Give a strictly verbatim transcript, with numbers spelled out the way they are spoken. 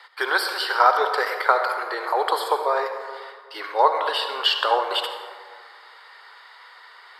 Genüsslich radelte Eckhart an den Autos vorbei, die im morgendlichen Stau nicht